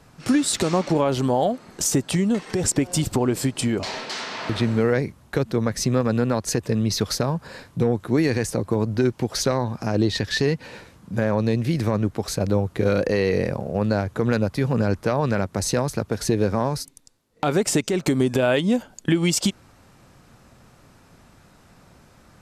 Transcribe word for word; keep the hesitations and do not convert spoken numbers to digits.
Plus qu'un encouragement, c'est une perspective pour le futur. Jim Murray cote au maximum à quatre-vingt-dix-sept virgule cinq sur cent. Donc oui, il reste encore deux pour cent à aller chercher. Mais on a une vie devant nous pour ça. Donc, euh, et on a, comme la nature, on a le temps, on a la patience, la persévérance. Avec ces quelques médailles, le whisky